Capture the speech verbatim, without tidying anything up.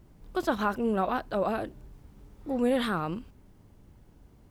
ก็สักพักหนึ่งแล้วอะแต่ว่ากูไม่ได้ถาม